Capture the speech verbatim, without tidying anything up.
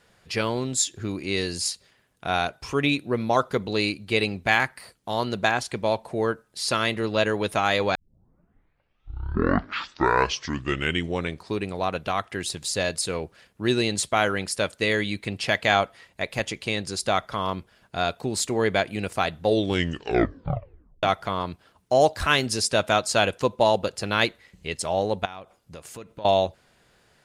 Jones, who is uh, pretty remarkably getting back on the basketball court, signed her letter with Iowa much faster than anyone, including a lot of doctors, have said. So really inspiring stuff there. You can check out at catch it kansas dot com. Uh, cool story about Unified Bowling dot com. All kinds of stuff outside of football, but tonight it's all about the football.